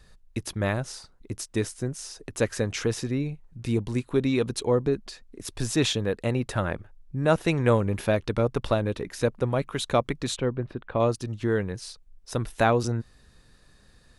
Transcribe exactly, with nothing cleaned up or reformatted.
Its mass, its distance, its eccentricity, the obliquity of its orbit, its position at any time. Nothing known, in fact, about the planet except the microscopic disturbance it caused in Uranus some thousand